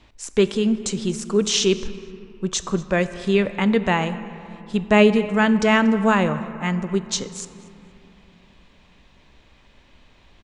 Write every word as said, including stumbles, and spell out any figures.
Speaking to his good ship, which could both hear and obey, he bade it run down the whale and the witches.